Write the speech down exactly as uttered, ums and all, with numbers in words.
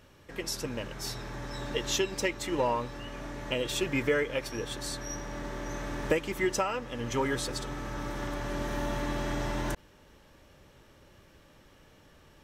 Seconds to minutes. It shouldn't take too long, and it should be very expeditious. Thank you for your time, and enjoy your system.